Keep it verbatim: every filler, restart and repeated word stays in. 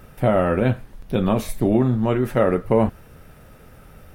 Fæle, denne stolen må du fæle på.